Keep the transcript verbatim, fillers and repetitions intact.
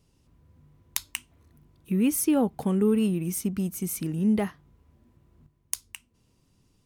Ìrísí ọ̀kan lórí ìrísí bíi ti sìlíńdà.